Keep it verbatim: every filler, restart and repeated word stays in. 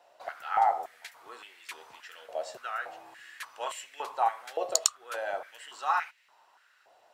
água, coisa, de repente não opacidade. Posso botar uma outra, é, posso usar